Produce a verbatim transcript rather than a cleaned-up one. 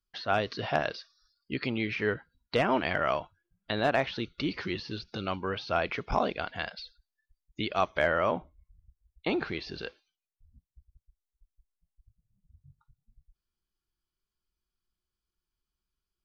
sides it has. You can use your down arrow, and that actually decreases the number of sides your polygon has. The up arrow increases it.